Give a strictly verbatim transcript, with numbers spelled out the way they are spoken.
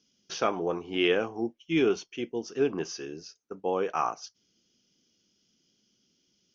"Someone here who cures people's illnesses?" the boy asked.